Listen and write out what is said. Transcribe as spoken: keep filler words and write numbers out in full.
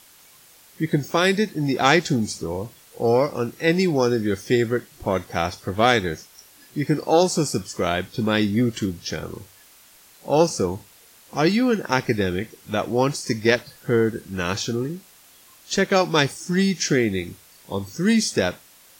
You can find it in the iTunes Store or on any one of your favorite podcast providers. You can also subscribe to my YouTube channel. Also, are you an academic that wants to get heard nationally? Check out my free training on three-step